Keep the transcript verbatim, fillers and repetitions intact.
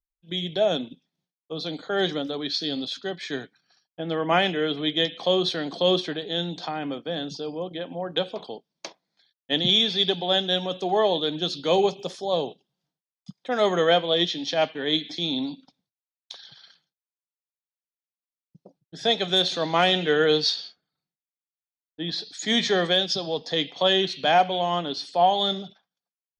be done. Those encouragement that we see in the Scripture. And the reminder as we get closer and closer to end time events, it will get more difficult and easy to blend in with the world and just go with the flow. Turn over to Revelation chapter eighteen. We think of this reminder as these future events that will take place. Babylon is fallen.